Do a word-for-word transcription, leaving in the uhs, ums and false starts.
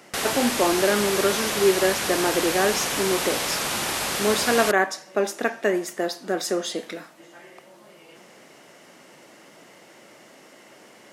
Va compondre nombrosos llibres de madrigals i motets, molt celebrats pels tractadistes del seu segle.